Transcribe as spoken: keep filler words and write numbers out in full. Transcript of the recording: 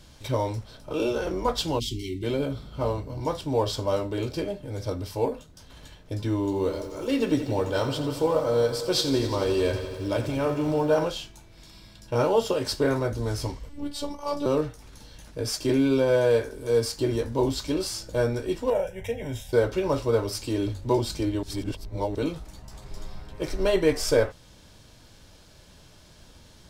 become a, much more survivability, have much more survivability than it had before, and do a little bit more damage than before, uh, especially my uh, lightning arrow do more damage. And I also experimented with some, with some other uh, skill, uh, uh, skill yeah, bow skills, and it were you can use uh, pretty much whatever skill, bow skill you will, maybe except